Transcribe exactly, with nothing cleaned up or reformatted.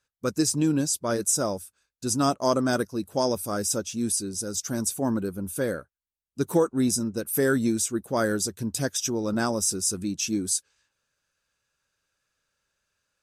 but this newness by itself does not automatically qualify such uses as transformative and fair. The court reasoned that fair use requires a contextual analysis of each use,